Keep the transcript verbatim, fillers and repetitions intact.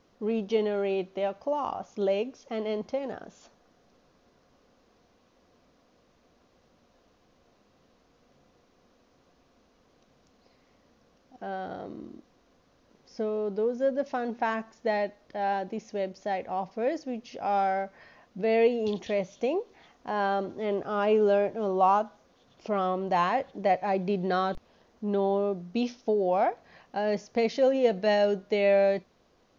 regenerate their claws, legs, and antennas. Um, so those are the fun facts that uh, this website offers, which are very interesting, um, and I learned a lot from that that I did not know before, uh, especially about their